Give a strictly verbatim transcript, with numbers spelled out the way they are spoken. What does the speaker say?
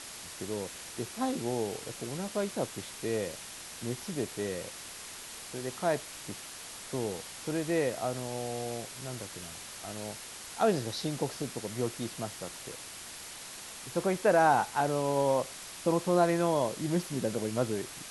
ですけど、で、最後、やっぱお腹痛くして、熱出て、それで帰ってきと、それで、あのーなんだっけな、あの、あるじゃないですか、申告するとこ病気しましたって。そこ行ったら、あのーその隣の医務室みたいなところにまず